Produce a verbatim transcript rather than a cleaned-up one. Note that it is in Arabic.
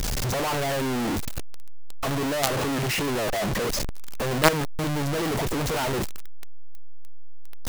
طبعا يعني الحمد لله على كل شيء يعني كويس. ده بالنسبه لي اللي كنت بنزل عليه.